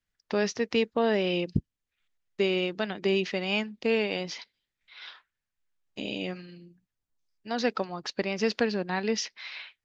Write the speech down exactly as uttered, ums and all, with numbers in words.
Todo este tipo de, de bueno, de diferentes, em, no sé, como experiencias personales